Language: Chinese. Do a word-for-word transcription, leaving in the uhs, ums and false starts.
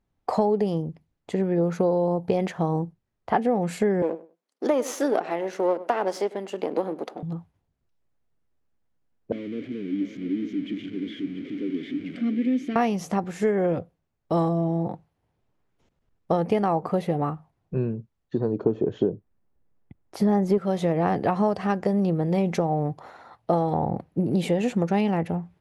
coding，就是比如说编程，它这种是类似的，还是说大的细分支点都很不同呢？呃，那听懂我意思，我的意思就是说的是，你可以再解释一下。Computer science 它不是呃呃电脑科学吗？嗯，计算机科学是。计算机科学，然然后它跟你们那种，呃，你你学的是什么专业来着？